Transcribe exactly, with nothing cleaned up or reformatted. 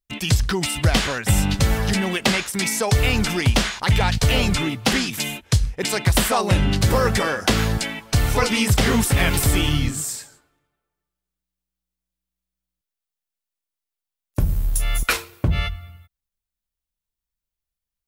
These goose rappers, you know it makes me so angry. I got angry beef. It's like a sullen burger for these goose M Cs.